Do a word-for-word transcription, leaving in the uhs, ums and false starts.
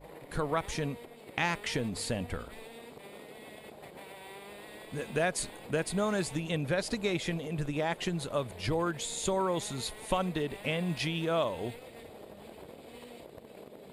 Corruption Action Center. That's that's known as the Investigation into the Actions of George Soros's funded N G O,